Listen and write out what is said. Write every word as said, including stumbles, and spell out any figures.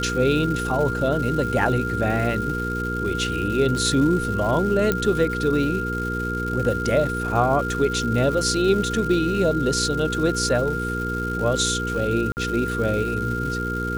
trained falcon in the Gallic van, which he in sooth long led to victory, with a deaf heart which never seemed to be a listener to itself, was strangely framed.